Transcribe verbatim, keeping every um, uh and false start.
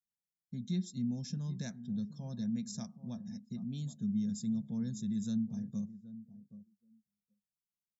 It gives emotional depth to the core that makes up what it means to be a Singaporean citizen by birth.